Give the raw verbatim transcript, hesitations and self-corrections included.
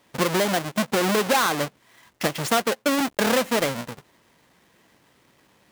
problema di tipo legale, cioè c'è stato un referendum.